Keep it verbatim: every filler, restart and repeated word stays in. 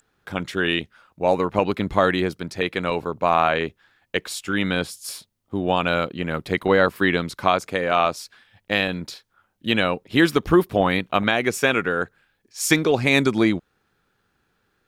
country while the Republican Party has been taken over by extremists who want to, you know, take away our freedoms, cause chaos. And, you know, here's the proof point. A MAGA senator single-handedly